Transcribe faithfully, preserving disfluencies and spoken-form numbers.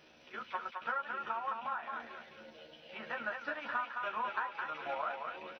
due to disturbing power fires. He's in the city hospital accident ward.